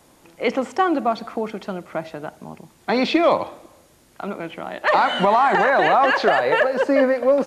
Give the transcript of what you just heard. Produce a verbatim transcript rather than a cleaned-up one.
It'll stand about a quarter of a tonne of pressure, that model. Are you sure? I'm not going to try it. I, well, I will. I'll try it. Let's see if it will.